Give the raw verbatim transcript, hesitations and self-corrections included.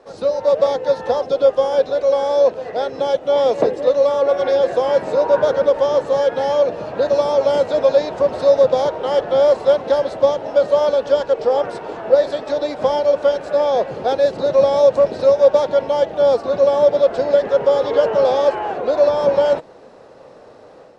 Silverbuck has come to divide Little Owl and Night Nurse. It's Little Owl on the near side, Silverbuck on the far side now. Little Owl lands in the lead from Silverbuck. Night Nurse, then comes Spartan Missile and Jack of Trumps, racing to the final fence now. And it's Little Owl from Silverbuck and Night Nurse. Little Owl with a two-length advantage at the last. Little Owl lands.